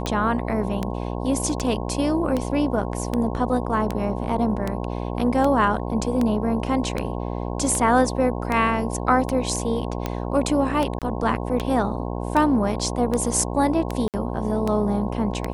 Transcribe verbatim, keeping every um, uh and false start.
John Irving, used to take two or three books from the public library of Edinburgh and go out into the neighboring country, to Salisbury Crags, Arthur's Seat, or to a height called Blackford Hill, from which there was a splendid view of the lowland country.